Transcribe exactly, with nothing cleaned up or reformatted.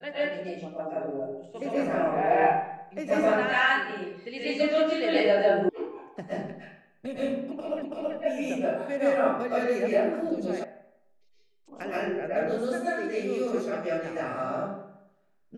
Lei ti dice ottantadue, giusto per dire, in quaranta anni, te li sei tutti le date a lui. Capito, però voglio dire, appunto, cioè, allora, nonostante io abbia un'età,